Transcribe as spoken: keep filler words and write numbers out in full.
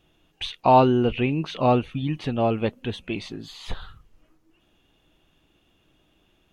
all rings, all fields, and all vector spaces.